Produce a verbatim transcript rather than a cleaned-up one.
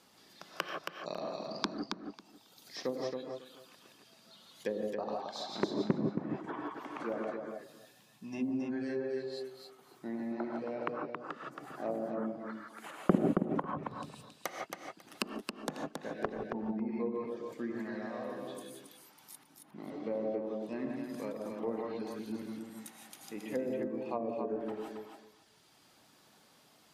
uh, truck, bed box, neighbors, and uh, um, got a Amiibo for three hundred dollars. Not a valuable thing, but unfortunately this is a turntable holiday.